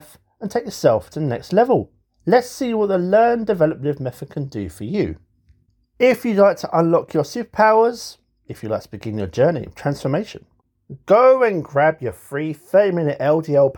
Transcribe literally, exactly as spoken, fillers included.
and take yourself to the next level. Let's see what the Learn, Develop, Live method can do for you. If you'd like to unlock your superpowers, if you'd like to begin your journey of transformation, go and grab your free thirty minute L D L